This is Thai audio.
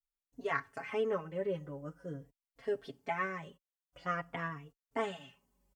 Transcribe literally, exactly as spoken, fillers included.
อยากจะให้น้องได้เรียนรู้ก็คือเธอผิดได้พลาดได้แต่